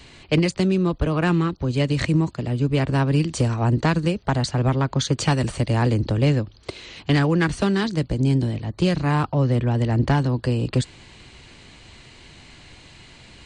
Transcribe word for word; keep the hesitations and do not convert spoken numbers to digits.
En este mismo programa, pues ya dijimos que las lluvias de abril llegaban tarde para salvar la cosecha del cereal en Toledo. En algunas zonas, dependiendo de la tierra o de lo adelantado que... que